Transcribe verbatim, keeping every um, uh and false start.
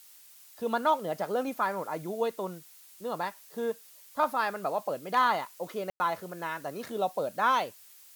คือมันนอกเหนือจากเรื่องที่ไฟล์หมดอายุไว้ตุนนึกออกไหมคือถ้าไฟล์มันแบบว่าเปิดไม่ได้อะโอเคในไลน์คือมันนานแต่นี่คือเราเปิดได้